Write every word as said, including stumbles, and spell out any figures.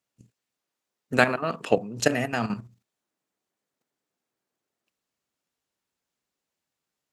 ดังนั้นผมจะแนะนำ